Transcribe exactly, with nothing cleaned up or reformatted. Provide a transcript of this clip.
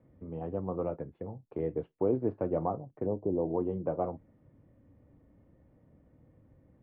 me ha llamado la atención que después de esta llamada creo que lo voy a indagar un